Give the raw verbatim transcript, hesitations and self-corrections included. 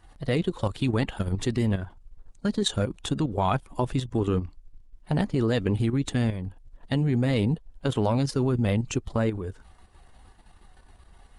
At eight o'clock he went home to dinner, let us hope to the wife of his bosom, and at eleven he returned, and remained as long as there were men to play with.